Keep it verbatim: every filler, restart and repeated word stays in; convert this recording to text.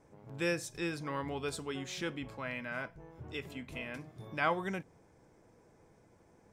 This is normal. This is what you should be playing at, if you can. Now we're gonna